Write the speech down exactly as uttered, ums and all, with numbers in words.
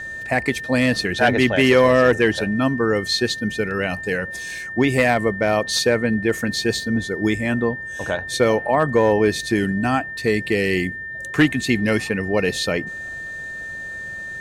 package plants, there's package M B B R, plants. There's okay. a number of systems that are out there. We have about seven different systems that we handle. Okay. So our goal is to not take a preconceived notion of what a site